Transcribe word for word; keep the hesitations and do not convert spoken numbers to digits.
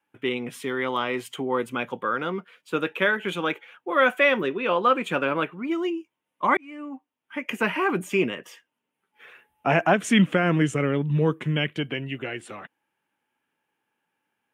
being serialized towards Michael Burnham. So the characters are like, we're a family. We all love each other. I'm like, really? Are you? Because I haven't seen it. I, I've seen families that are more connected than you guys are.